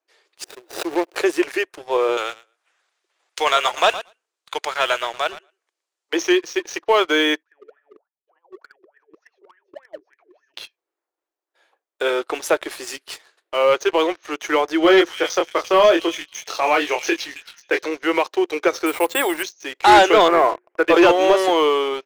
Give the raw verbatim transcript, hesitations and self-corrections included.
qui sont souvent très élevés pour, euh, pour la normale, comparé à la normale. Mais c'est c'est quoi des... Euh, comme ça que physique. Euh, tu sais, par exemple, tu leur dis ouais, il faut faire ça, faut faire ça, et toi tu, tu travailles, genre, tu sais, tu avec ton vieux marteau, ton casque de chantier, ou juste c'est que. Ah non, non. T'as des regarde, moi, euh,